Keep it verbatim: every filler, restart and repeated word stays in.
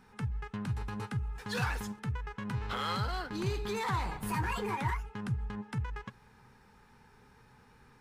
Yes! हाँ? ये क्या है? समय करो।